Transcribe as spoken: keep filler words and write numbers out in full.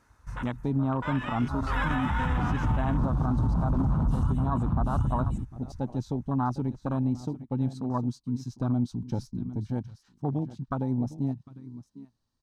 jak by měl ten francouzský systém, ta francouzská demokracie by měla vypadat, ale v podstatě jsou to názory, které nejsou úplně v souladu s tím systémem současným. Takže v obou případech vlastně